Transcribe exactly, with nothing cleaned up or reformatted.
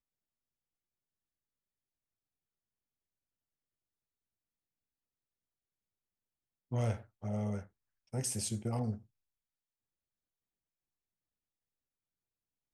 Ouais, ouais, ouais. C'est vrai que c'était super long.